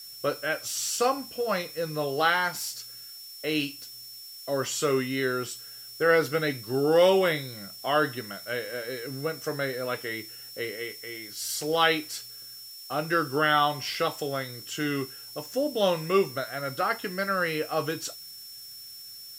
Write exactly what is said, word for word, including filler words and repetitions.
But at some point in the last eight or so years, there has been a growing argument. It went from a like a a, a, a slight underground shuffling to a full-blown movement and a documentary of its